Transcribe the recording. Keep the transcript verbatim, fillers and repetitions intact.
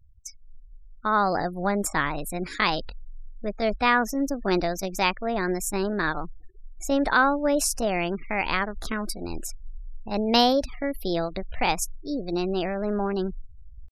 all of one size and height, with their thousands of windows exactly on the same model, seemed always staring her out of countenance, and made her feel depressed even in the early morning.